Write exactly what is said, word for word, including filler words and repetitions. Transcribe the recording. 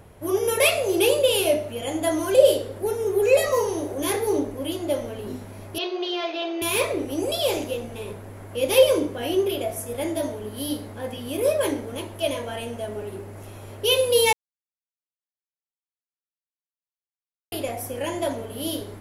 உன்னுடன் இணைந்தே பிறந்த மொழி, உன் உள்ளமும் உணர்வும் புரிந்த மொழி. எண்ணியல் என்ன மின்னியல் என்ன, எதையும் பயின்றிட சிறந்த மொழி, அது இறைவன் உனக்கென வரைந்த மொழி. எண்ணியல் சிறந்த மொழி.